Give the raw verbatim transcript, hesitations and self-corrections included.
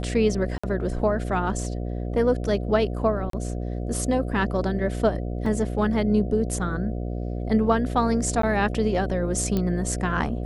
trees were covered with hoarfrost. They looked like white corals. The snow crackled underfoot, as if one had new boots on, and one falling star after the other was seen in the sky.